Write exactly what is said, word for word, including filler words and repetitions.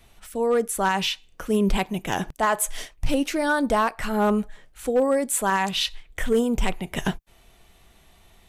forward slash Clean Technica. That's patreon.com forward slash Clean Technica.